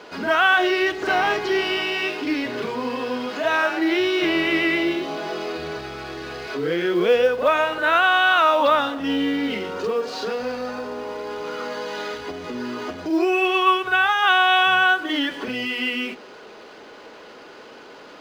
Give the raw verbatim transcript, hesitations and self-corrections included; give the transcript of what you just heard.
nahitaji kitu gani? Wewe Bwana wanitosha, unanifikia